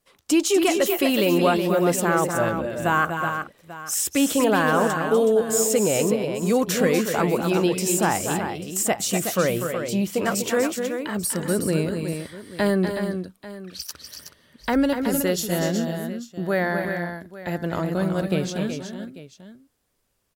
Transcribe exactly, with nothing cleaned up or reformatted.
Did you Did get you the get feeling the working on this album, album that, that, that speaking aloud or singing, singing your truth, truth and what you need to say, say sets you free? free? Do you think that's true? Absolutely. Absolutely. And, and, and I'm in a I'm position, in a position where, where I have an ongoing litigation. litigation.